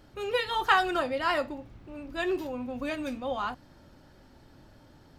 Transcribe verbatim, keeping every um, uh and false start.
มึงแค่เข้าข้างกูหน่อยไม่ได้เหรอกูมึงเพื่อนกูกูเพื่อนมึงปะวะ